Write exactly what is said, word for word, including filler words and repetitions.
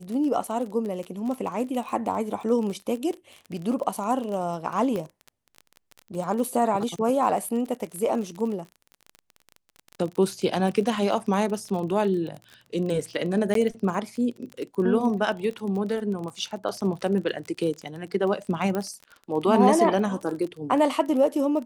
بيدوني باسعار الجمله، لكن هم في العادي لو حد عادي راح لهم مش تاجر بيدوله باسعار آه، عاليه، بيعلوا السعر عليه شويه على اساس ان انت تجزئه مش جمله. طب بصي، انا كده هيقف معايا بس موضوع ال... الناس، لان انا دايره معارفي مم. كلهم بقى بيوتهم مودرن ومفيش حد اصلا مهتم بالانتيكات، يعني انا كده واقف معايا بس موضوع ما هو الناس اللي انا انا هتارجتهم. انا لحد دلوقتي هم